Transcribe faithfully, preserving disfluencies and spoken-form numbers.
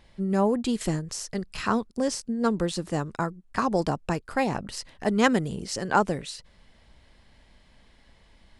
No defense, and countless numbers of them are gobbled up by crabs, anemones, and others.